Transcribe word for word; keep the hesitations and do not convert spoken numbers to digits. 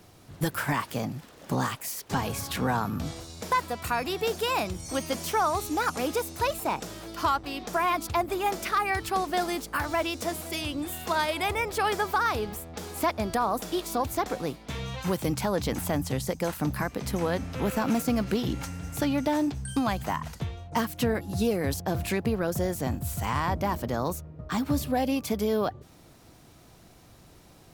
The Kraken Black Spiced Rum. Let the party begin with the Trolls Mount-rageous playset. Poppy, Branch, and the entire Troll Village are ready to sing, slide, and enjoy the vibes. Set and dolls each sold separately, with intelligent sensors that go from carpet to wood without missing a beat. So you're done like that. After years of droopy roses and sad daffodils, I was ready to do